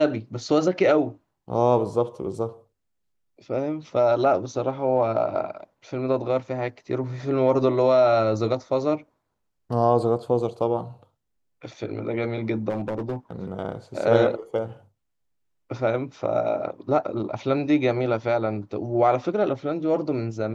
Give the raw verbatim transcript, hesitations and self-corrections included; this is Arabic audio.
غبي بس هو ذكي قوي. اه بالظبط بالظبط. فاهم؟ فلا بصراحة هو الفيلم ده اتغير فيه حاجات كتير. وفي فيلم برضه اللي هو ذا جاد فازر، اه ذا جاد فازر طبعا. الفيلم ده جميل جدا برضه. كان آه، سلسلة آه، جامدة فعلا. فاهم؟ فلا الافلام دي جميله فعلا. وعلى فكره الافلام دي برضه من زمان